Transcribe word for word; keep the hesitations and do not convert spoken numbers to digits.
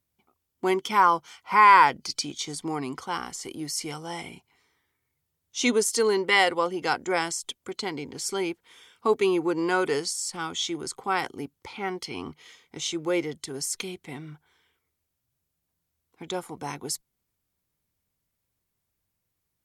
when Cal had to teach his morning class at U C L A. She was still in bed while he got dressed, pretending to sleep, hoping he wouldn't notice how she was quietly panting as she waited to escape him. Her duffel bag was